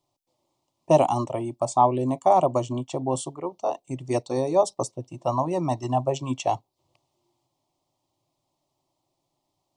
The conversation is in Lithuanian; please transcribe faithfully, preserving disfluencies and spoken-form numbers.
Per Antrąjį pasaulinį karą bažnyčia buvo sugriauta ir vietoje jos pastatyta nauja medinė bažnyčia.